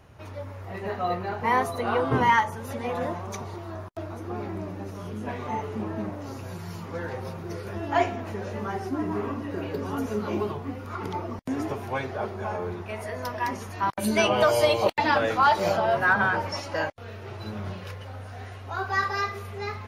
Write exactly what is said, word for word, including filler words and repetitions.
Er ist der Junge, wer ist das Mädel? Jetzt ist der Freund abgehauen. Jetzt ist er ganz traurig. Jetzt legt er sich in der Tasche. Na, stimmt.